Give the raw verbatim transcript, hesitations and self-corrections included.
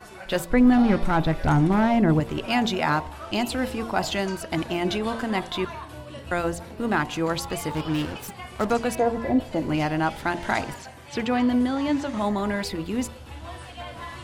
Just bring them your project online or with the Angie app, answer a few questions, and Angie will connect you to pros who match your specific needs, or book a service instantly at an upfront price. So join the millions of homeowners who use